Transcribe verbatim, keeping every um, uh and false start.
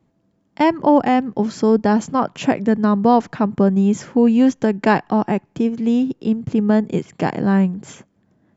M O M also does not track the number of companies who use the guide or actively implement its guidelines